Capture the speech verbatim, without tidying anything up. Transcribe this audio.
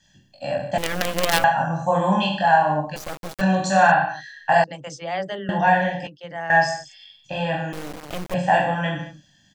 eh, tener una idea a lo mejor única o que se ajuste mucho a, a las necesidades del lugar en el que quieras eh, empezar con un